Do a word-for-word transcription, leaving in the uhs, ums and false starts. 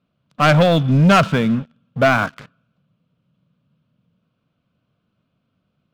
I hold nothing back.